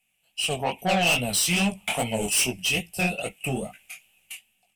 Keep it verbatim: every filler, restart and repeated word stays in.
sobre el qual la nació com el subjecte actua.